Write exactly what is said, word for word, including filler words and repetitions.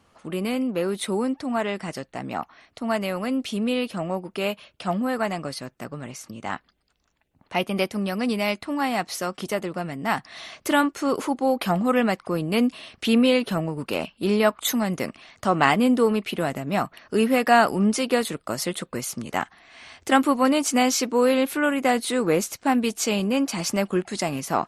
우리는 매우 좋은 통화를 가졌다며 통화 내용은 비밀 경호국의 경호에 관한 것이었다고 말했습니다. 바이든 대통령은 이날 통화에 앞서 기자들과 만나 트럼프 후보 경호를 맡고 있는 비밀 경호국의 인력 충원 등 더 많은 도움이 필요하다며 의회가 움직여줄 것을 촉구했습니다. 트럼프 후보는 지난 십오일 플로리다주 웨스트팜비치에 있는 자신의 골프장에서